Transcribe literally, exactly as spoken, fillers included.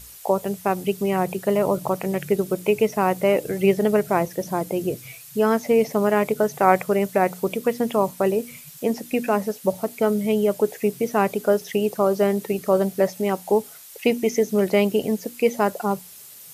Cotton fabric में article है और कॉटन नट के दुपट्टे के साथ है, रीज़नेबल प्राइस के साथ है। ये यहाँ से समर आर्टिकल स्टार्ट हो रहे हैं फ्लैट फोर्टी परसेंट ऑफ वाले। इन सब की प्राइसेस बहुत कम है। ये आपको three piece articles three thousand three thousand plus में आपको थ्री पीसेस मिल जाएंगे। इन सब के साथ आप